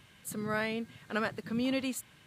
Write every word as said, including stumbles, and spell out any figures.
some rain, and I'm at the community